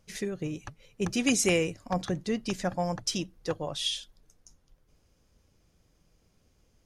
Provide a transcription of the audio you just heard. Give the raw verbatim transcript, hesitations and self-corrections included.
Fury est divisée entre deux différents types de roches.